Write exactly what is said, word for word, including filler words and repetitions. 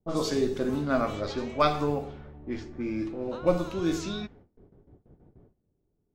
cuándo se termina la relación, cuándo, este, o cuándo tú decides